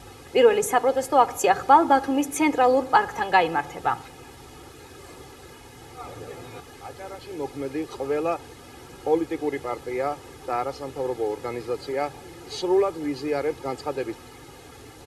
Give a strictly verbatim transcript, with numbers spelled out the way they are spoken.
პირველი საპროტესტო აქცია ხვალ ბათუმის ცენტრალურ პარკთან გაიმართება. აჭარაში მოქმედი ყველა პოლიტიკური პარტია და არასამთავრობო ორგანიზაცია სრულად ვიზიარებს განცხადებით